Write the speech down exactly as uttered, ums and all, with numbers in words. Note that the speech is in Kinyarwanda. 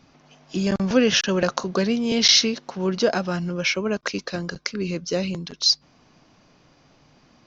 Iyo mvura ishobora kugwa ari nyinshi ku buryo abantu bashobora kwikanga ko ibihe byahindutse.